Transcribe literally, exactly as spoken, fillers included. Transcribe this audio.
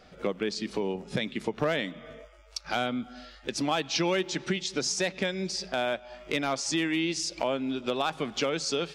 God bless you for, thank you for praying. Um, it's my joy to preach the second uh, in our series on the life of Joseph.